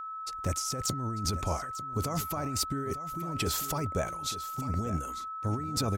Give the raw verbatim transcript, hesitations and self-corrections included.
that sets Marines apart. With our fighting spirit, we don't just fight battles, we win them. Marines are the